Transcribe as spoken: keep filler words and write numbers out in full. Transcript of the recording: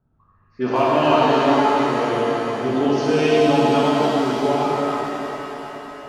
C'est vraiment le conseil d'environnement que je vois.